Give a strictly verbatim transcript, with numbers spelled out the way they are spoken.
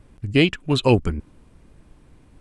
The gate was open.